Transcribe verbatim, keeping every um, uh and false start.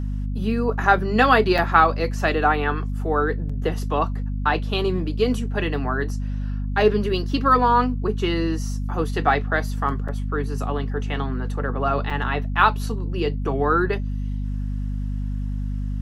You have no idea how excited I am for this book. I can't even begin to put it in words. I have been doing Keep Her Along, which is hosted by Pris from Pris Peruses. I'll link her channel in the Twitter below, and I've absolutely adored